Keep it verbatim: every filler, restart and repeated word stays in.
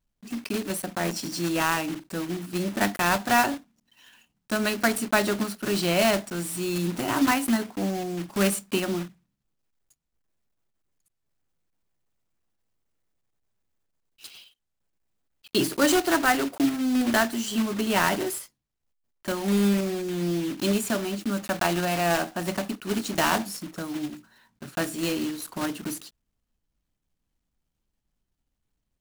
Incrível essa parte de I A, então vim para cá para também participar de alguns projetos e interar mais, né, com, com esse tema. Isso. Hoje eu trabalho com dados de imobiliários. Então, inicialmente meu trabalho era fazer captura de dados, então eu fazia aí os códigos que